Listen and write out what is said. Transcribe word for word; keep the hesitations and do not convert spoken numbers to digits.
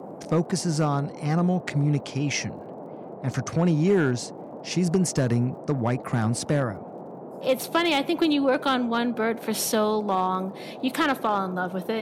focuses on animal communication. And for twenty years, she's been studying the white-crowned sparrow. It's funny, I think when you work on one bird for so long, you kind of fall in love with it.